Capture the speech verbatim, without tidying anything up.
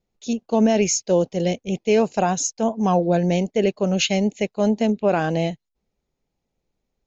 Chi come Aristotele e Teofrasto, ma ugualmente le conoscenze contemporanee.